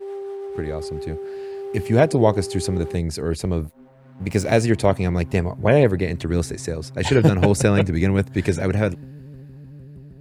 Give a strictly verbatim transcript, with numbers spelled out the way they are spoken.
Pretty awesome too. If you had to walk us through some of the things or some of, because as you're talking, I'm like, damn, why did I ever get into real estate sales? I should have done wholesaling to begin with, because I would have